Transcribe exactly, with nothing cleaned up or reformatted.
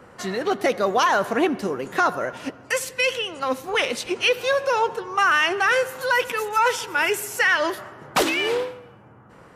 It'll take a while for him to recover. Speaking of which, if you don't mind, I'd like a wash myself.